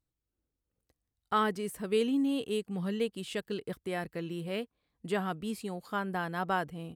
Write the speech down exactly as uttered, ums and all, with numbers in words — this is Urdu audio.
آج اس حویلی نے ایک محلے کی شکل اختیار کر لی ہے جہاں بیسیوں خاندان آباد ہیں ۔